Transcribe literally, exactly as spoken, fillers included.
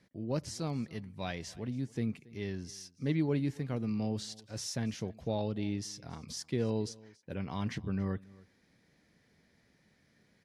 what's some advice? What do you think is, maybe what do you think are the most essential qualities, um, skills that an entrepreneur